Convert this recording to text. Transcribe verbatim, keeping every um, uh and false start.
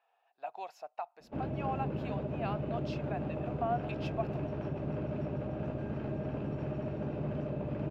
La corsa a tappe spagnola che ogni anno ci prende per mano e ci porta